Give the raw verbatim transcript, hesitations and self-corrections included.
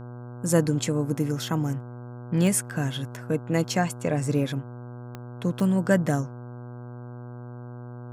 — задумчиво выдавил шаман. «Не скажет, хоть на части разрежем». Тут он угадал.